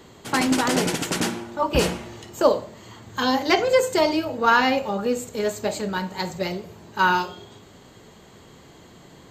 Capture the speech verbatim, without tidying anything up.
Find balance. Okay, so uh, let me just tell you why August is a special month as well. Uh,